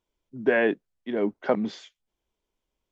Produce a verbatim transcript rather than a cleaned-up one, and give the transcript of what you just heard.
that, you know, comes